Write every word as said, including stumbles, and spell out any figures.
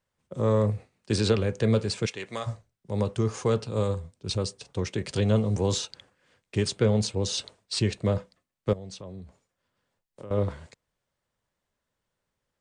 Äh, das ist ein Leitthema, das versteht man, wenn man durchfährt. Äh, das heißt, da steckt drinnen, um was geht es bei uns, was sieht man bei uns am. Äh,